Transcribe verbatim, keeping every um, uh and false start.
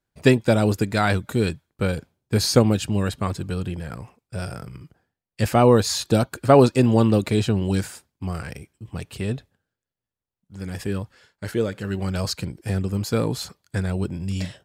think that I was the guy who could, but there's so much more responsibility now. Um, if I were stuck, if I was in one location with my my kid, then I feel I feel like everyone else can handle themselves, and I wouldn't need